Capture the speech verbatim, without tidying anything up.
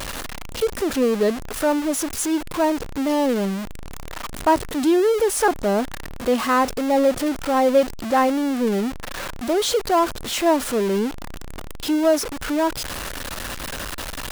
he concluded from his subsequent bearing. But during the supper they had in a little private dining room, though she talked cheerfully, he was preoccupied.